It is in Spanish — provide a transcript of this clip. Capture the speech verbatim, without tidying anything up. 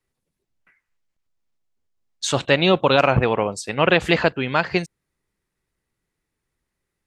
Sostenido por garras de bronce. No refleja tu imagen.